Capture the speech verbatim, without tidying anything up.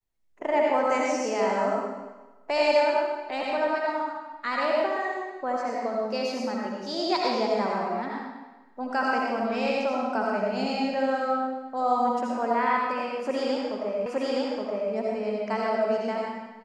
repotenciado, pero es por lo menos arepa, puede ser con queso y mantequilla y ya está buena. Un café con leche, un café negro, o un chocolate frío, porque frío, porque yo estoy en calor ahorita.